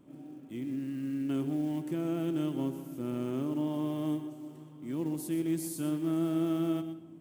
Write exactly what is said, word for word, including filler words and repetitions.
إنه كان غفارا يرسل السماء